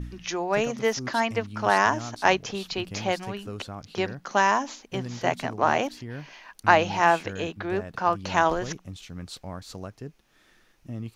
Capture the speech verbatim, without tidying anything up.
enjoy this kind of class, I teach a ten-week GIMP class in Second Life. I have a group called Callus. Instruments are selected, and you